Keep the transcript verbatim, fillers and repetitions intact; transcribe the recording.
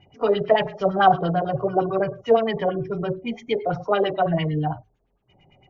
Fu il pezzo nato dalla collaborazione tra Lucio Battisti e Pasquale Panella.